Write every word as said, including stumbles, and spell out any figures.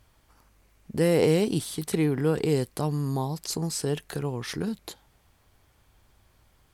Det er ikke trivelig å ete mat som ser kråslig ut.